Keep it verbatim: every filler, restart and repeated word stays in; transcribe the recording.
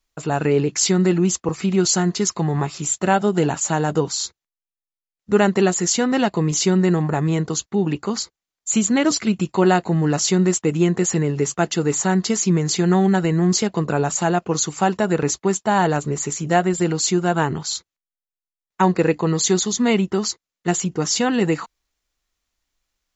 Tras la reelección de Luis Porfirio Sánchez como magistrado de la Sala dos. Durante la sesión de la Comisión de Nombramientos Públicos, Cisneros criticó la acumulación de expedientes en el despacho de Sánchez y mencionó una denuncia contra la Sala por su falta de respuesta a las necesidades de los ciudadanos. Aunque reconoció sus méritos, la situación le dejó